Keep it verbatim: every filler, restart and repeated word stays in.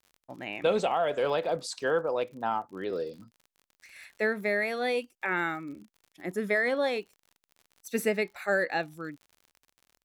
name. Those are. They're like obscure, but like not really. They're very like, um, it's a very like specific part of